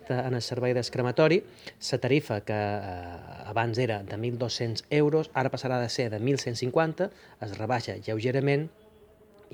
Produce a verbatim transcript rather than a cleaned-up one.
En el servei d'escrematori, la tarifa que eh, abans era de mil dos-cents euros, ara passarà de ser de mil cent cinquanta, es rebaixa lleugerament